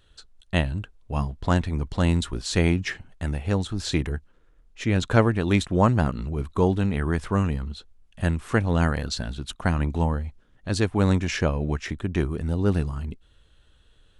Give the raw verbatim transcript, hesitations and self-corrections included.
and, while planting the plains with sage and the hills with cedar, she has covered at least one mountain with golden erythroniums and fritillarias as its crowning glory, as if willing to show what she could do in the lily line.